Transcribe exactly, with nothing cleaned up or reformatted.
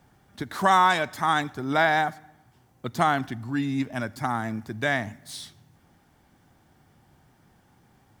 to cry, a time to laugh, a time to grieve, and a time to dance.